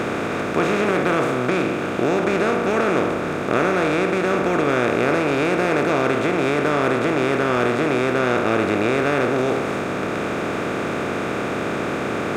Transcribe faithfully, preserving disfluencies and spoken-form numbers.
Position vector of B OP தான் போடணும். ஆனால் நான் ஏபி தான் போடுவேன். ஏன்னா ஏ தான் எனக்கு ஆரிஜின், ஏ தான் ஆரிஜின், ஏ தான் ஆரிஜின், ஏ தான் ஆரிஜின், ஏ தான் எனக்கு ஓ.